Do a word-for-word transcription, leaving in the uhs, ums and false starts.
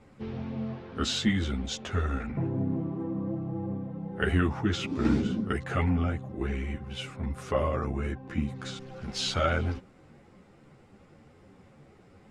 The seasons turn. I hear whispers, they come like waves from faraway peaks and silent